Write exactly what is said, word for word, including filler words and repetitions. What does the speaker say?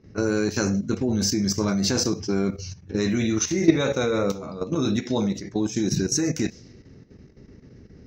сейчас дополню своими словами, сейчас вот люди ушли, ребята, ну, дипломники, получили свои оценки.